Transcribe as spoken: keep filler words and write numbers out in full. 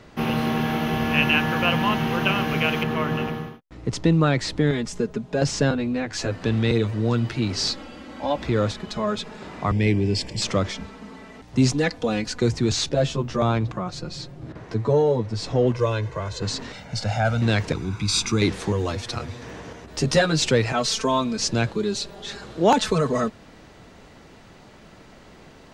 And after about a month, we're done. We got a guitar neck. It's been my experience that the best sounding necks have been made of one piece. All P R S guitars are made with this construction. These neck blanks go through a special drying process. The goal of this whole drying process is to have a neck that will be straight for a lifetime. To demonstrate how strong this neckwood is, watch one of our